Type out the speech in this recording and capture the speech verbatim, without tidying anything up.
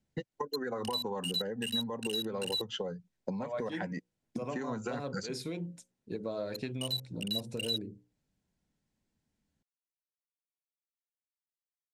برضه بيلخبطوا برضه، فاهم؟ الاثنين برضه ايه بيلخبطوك شويه، هو النفط اكيد والحديد. فيهم طالما الذهب الذهب اسود. اسود يبقى اكيد نفط، لان النفط غالي.